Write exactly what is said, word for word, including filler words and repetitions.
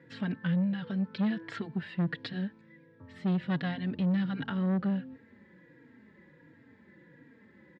von anderen dir zugefügte, sieh vor deinem inneren Auge.